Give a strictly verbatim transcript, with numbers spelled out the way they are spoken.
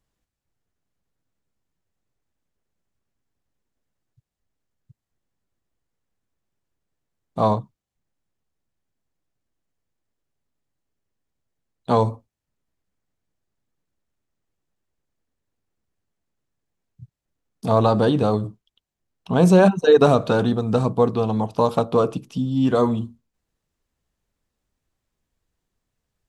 اه. اه. اه لا بعيدة أوي. ما هي زيها زي دهب تقريبا. دهب برضو أنا لما رحتها خدت وقت كتير أوي.